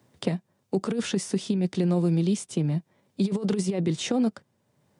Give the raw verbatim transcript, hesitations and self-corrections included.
укрывшись сухими кленовыми листьями, его друзья бельчонок